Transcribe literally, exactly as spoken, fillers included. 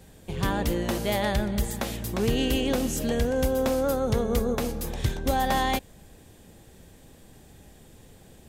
How to dance real slow while I